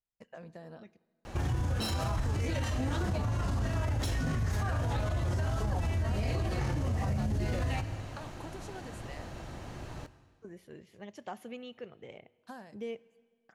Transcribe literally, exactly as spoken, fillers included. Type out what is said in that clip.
みたいな。そうですそうです。なんかちょっと遊びに行くので、はい、で